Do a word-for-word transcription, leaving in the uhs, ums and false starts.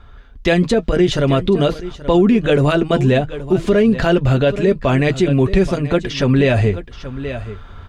त्यांच्या परिश्रमातूनच पौडी गढवाल मधल्या उफरैंखाल भागातले पाण्याचे मोठे संकट शमले आहे.